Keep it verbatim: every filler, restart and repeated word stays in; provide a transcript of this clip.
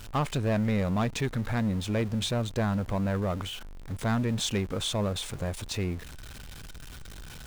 After their meal my two companions laid themselves down upon their rugs, and found in sleep a solace for their fatigue.